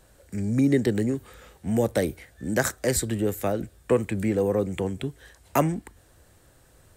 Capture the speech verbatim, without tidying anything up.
miinante nañu moo tey ndax Aïssatou Diop Fall tontu bii la waroon tontu am